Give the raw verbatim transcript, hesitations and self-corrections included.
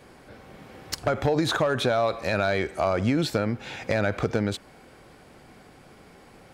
I pull these cards out and I uh, use them and I put them as